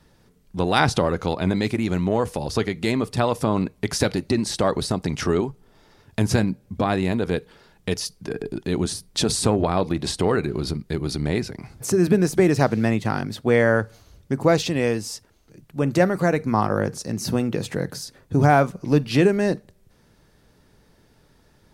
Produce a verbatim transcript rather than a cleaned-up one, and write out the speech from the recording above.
the last article and then make it even more false. Like a game of telephone, except it didn't start with something true. And then by the end of it, it's it was just so wildly distorted. It was it was amazing. So there's been this debate has happened many times where the question is, when Democratic moderates in swing districts who have legitimate